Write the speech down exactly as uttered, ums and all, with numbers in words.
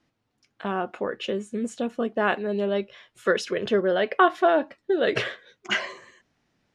uh, porches and stuff like that. And then they're like, first winter, we're like, oh fuck, like